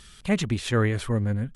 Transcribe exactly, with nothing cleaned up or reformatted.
Can't you be serious for a minute?